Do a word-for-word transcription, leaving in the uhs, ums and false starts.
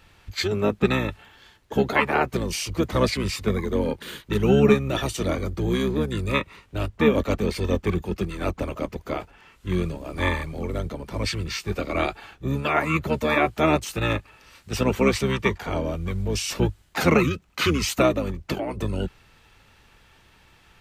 中になってね、公開だってのをすごい楽しみにしてたんだけど、で、老練なハスラーがどういう風にね、なって若手を育てることになったのかとかいうのがね、もう俺なんかも楽しみにしてたから、うまいことやったなっつってね。で、そのフォレスト・ウィテカーはね、もうそっから一気にスターダムにドーンと乗って、